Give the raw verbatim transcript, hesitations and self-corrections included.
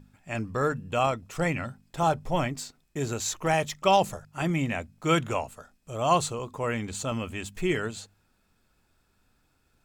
And bird dog trainer Todd Points is a scratch golfer. I mean a good golfer. But also, according to some of his peers,